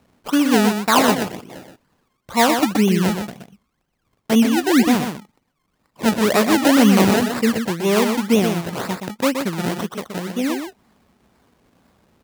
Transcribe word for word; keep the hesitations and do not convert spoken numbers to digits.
Queen Eleanor, Paul Dean, and even then, has there ever been a moment since the world began that Doctor Baker wanted to get right in?